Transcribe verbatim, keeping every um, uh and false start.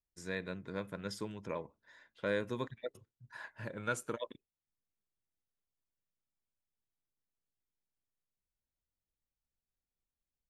ازاي ده؟ انت فاهم، فالناس تقوم وتروح. فيا دوبك الناس الناس تروح.